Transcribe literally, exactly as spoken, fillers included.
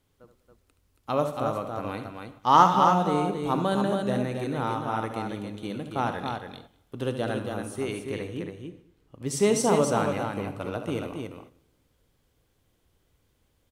අවස්ථාවක් තමයි ආහාරයේ පමණ දැනගෙන ආහාර ගැනීම කියන කාරණේ. බුදුරජාණන් වහන්සේ ඒ කෙරෙහි විශේෂ අවධානයක් යොමු කරලා තියෙනවා.